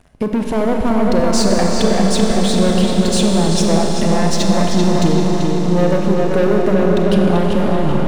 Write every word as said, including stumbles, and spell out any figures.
It befell upon a day Sir Ector and Sir Percival came to Sir Launcelot and asked him what he would do, and whether he would go with them to King Arthur or not.